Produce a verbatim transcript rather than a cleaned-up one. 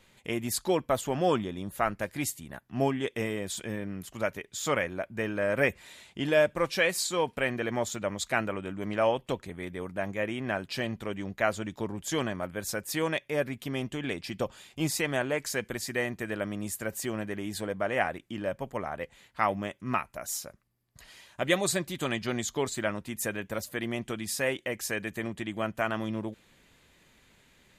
e discolpa sua moglie, l'infanta Cristina, moglie, eh, eh, scusate, sorella del re. Il processo prende le mosse da uno scandalo del duemilaotto che vede Urdangarin al centro di un caso di corruzione, malversazione e arricchimento illecito, insieme all'ex presidente dell'amministrazione delle Isole Baleari, il popolare Jaume Matas. Abbiamo sentito nei giorni scorsi la notizia del trasferimento di sei ex detenuti di Guantanamo in Uruguay.